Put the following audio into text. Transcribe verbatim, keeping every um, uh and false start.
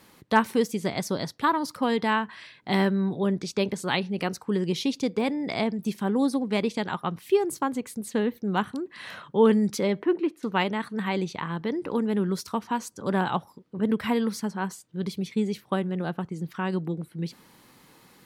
Dafür ist dieser S O S-Planungscall da ähm, und ich denke, das ist eigentlich eine ganz coole Geschichte, denn ähm, die Verlosung werde ich dann auch am vierundzwanzigsten zwölften machen und äh, pünktlich zu Weihnachten, Heiligabend, und wenn du Lust drauf hast oder auch wenn du keine Lust hast, würde ich mich riesig freuen, wenn du einfach diesen Fragebogen für mich